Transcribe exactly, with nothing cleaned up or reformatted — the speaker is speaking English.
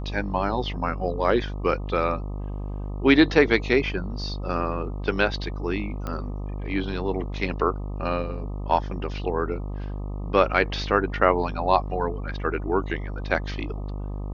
ten miles for my whole life, but uh, we did take vacations uh, domestically um, using a little camper, uh, often to Florida. But I started traveling a lot more when I started working in the tech field.